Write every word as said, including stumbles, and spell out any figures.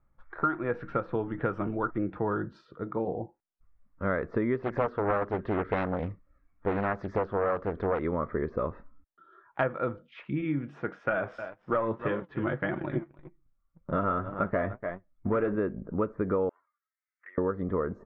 currently as successful because I'm working towards a goal. All right, so you're successful relative to your family, but you're not successful relative to what you want for yourself. I've achieved success relative to my family. Uh-huh, okay. Okay. What is it, what's the goal you're working towards?